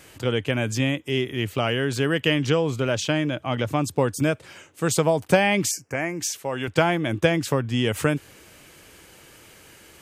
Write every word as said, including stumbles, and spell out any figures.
entre le Canadien et les Flyers. Eric Angels de la chaîne anglophone Sportsnet. First of all, thanks, thanks for your time and thanks for the uh, friend.